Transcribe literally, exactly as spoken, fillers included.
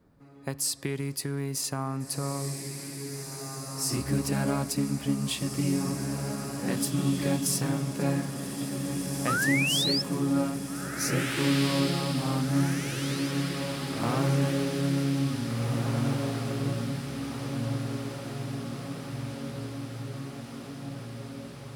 et Spiritui Sancto, sicut erat in principio, et nunc et semper, et in saecula saeculorum. Amen. Amen.